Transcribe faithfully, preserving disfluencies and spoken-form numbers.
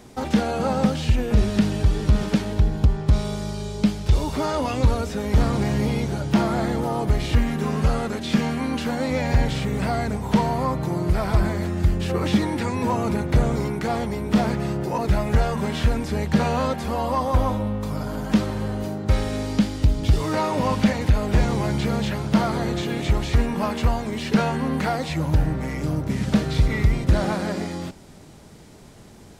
就没有别的期待。